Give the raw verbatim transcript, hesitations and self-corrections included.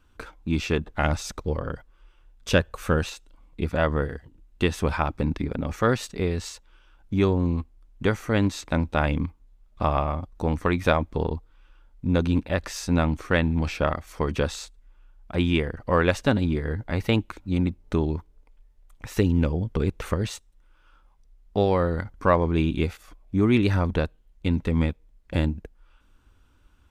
you should ask or check first if ever this will happen to you. No? First is yung difference ng time. Uh, kung for example, naging ex ng friend mo siya for just a year or less than a year, I think you need to say no to it first. Or probably if you really have that intimate and